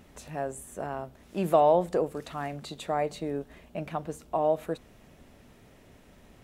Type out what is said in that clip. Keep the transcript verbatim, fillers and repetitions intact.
has uh, evolved over time to try to encompass all First